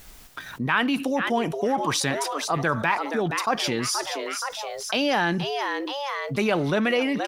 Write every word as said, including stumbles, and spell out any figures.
ninety-four point four percent of their backfield touches, and they eliminated